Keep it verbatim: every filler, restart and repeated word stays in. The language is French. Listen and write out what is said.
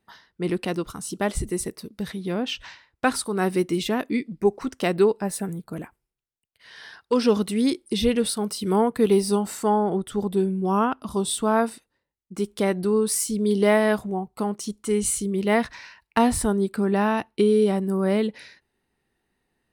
Mais le cadeau principal, c'était cette brioche, parce qu'on avait déjà eu beaucoup de cadeaux à Saint-Nicolas. Aujourd'hui, j'ai le sentiment que les enfants autour de moi reçoivent des cadeaux similaires ou en quantité similaire à Saint-Nicolas et à Noël.